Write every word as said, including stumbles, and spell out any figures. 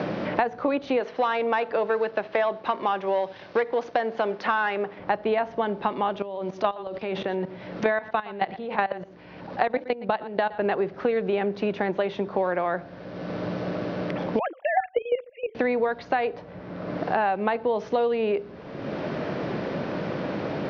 As Koichi is flying Mike over with the failed pump module, Rick will spend some time at the S one pump module install location, verifying that he has everything buttoned up and that we've cleared the M T translation corridor. C three work site, uh, Mike will slowly